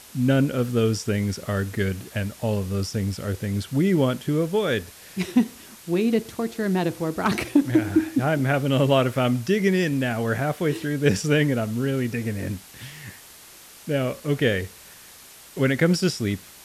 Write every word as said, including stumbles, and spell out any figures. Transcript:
none of those things are good, and all of those things are things we want to avoid. Way to torture a metaphor, Brock. Yeah, I'm having a lot of fun. I'm digging in now. We're halfway through this thing, and I'm really digging in. Now, okay, when it comes to sleep,